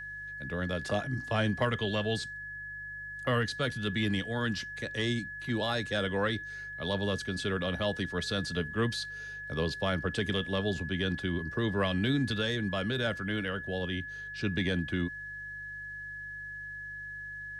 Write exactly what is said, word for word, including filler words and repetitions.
And during that time, fine particle levels are expected to be in the orange A Q I category, a level that's considered unhealthy for sensitive groups. And those fine particulate levels will begin to improve around noon today, and by mid-afternoon, air quality should begin to